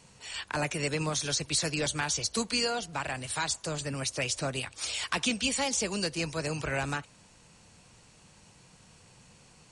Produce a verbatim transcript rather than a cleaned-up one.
a la que debemos los episodios más estúpidos barra nefastos de nuestra historia. Aquí empieza el segundo tiempo de un programa